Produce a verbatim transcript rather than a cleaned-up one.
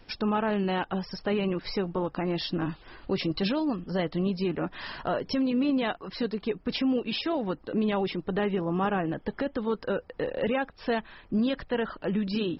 что моральное состояние у всех было, конечно, очень тяжелым за эту неделю. Тем не менее, все-таки, почему еще вот меня очень подавило морально, так это вот реакция некоторых людей,